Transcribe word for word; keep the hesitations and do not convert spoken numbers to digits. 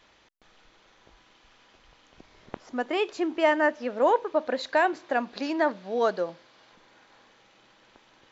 смотреть чемпионат европы по прыжкам с трамплина в воду